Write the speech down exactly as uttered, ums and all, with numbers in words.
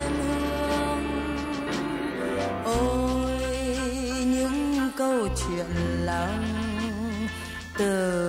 Ôi những câu chuyện lòng từ